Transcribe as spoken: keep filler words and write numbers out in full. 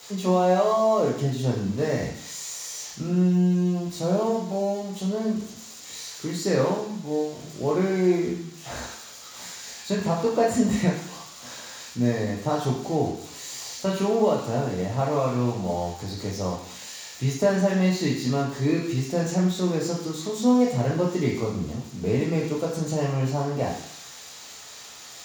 좋아요 이렇게 해주셨는데 음 저요 뭐 저는 글쎄요 뭐 월요일 저는 다 똑같은데요. 네, 다 좋고 다 좋은 것 같아요. 예, 하루하루 뭐 계속해서 비슷한 삶일 수 있지만 그 비슷한 삶 속에서 또 소소하게 다른 것들이 있거든요. 매일매일 똑같은 삶을 사는 게 아니에요.